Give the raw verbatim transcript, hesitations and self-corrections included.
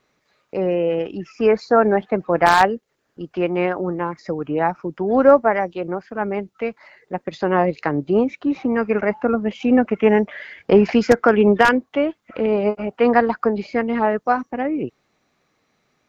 Eh, y si eso no es temporal y tiene una seguridad futuro para que no solamente las personas del Kandinsky, sino que el resto de los vecinos que tienen edificios colindantes eh, tengan las condiciones adecuadas para vivir.